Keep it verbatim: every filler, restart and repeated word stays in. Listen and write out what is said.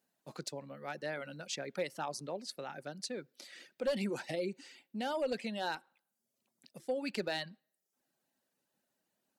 Poker tournament right there in a nutshell. You pay one thousand dollars for that event too. But anyway, now we're looking at a four-week event